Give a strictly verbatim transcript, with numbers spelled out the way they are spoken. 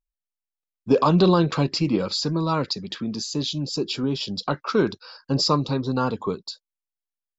The underlying criteria of similarity between decision situations are crude and sometimes inadequate.